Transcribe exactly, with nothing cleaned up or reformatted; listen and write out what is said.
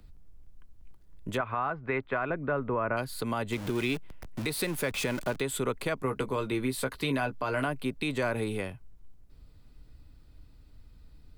ਜਹਾਜ਼ ਦੇ ਚਾਲਕ ਦਲ ਦੁਆਰਾ ਸਮਾਜਿਕ ਦੂਰੀ, ਡਿਸਇੰਫੈਕਸ਼ਨ ਅਤੇ ਸੁਰੱਖਿਆ ਪ੍ਰੋਟੋਕਾਲ ਦੀ ਵੀ ਸਖ਼ਤੀ ਨਾਲ ਪਾਲਣਾ ਕੀਤੀ ਜਾ ਰਹੀ ਹੈ।